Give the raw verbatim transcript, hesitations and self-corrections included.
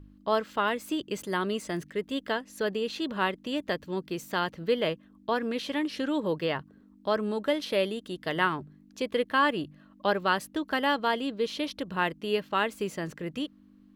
और फ़ारसी इस्लामी संस्कृति का स्वदेशी भारतीय तत्वों के साथ विलय और मिश्रण शुरू हो गया और मुगल शैली की कलाओं, चित्रकारी और वास्तुकला वाली विशिष्ट भारतीय फ़ारसी संस्कृति